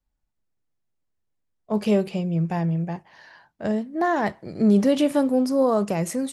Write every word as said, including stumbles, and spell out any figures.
OK OK，明白明白。呃，那你对这份工作感兴趣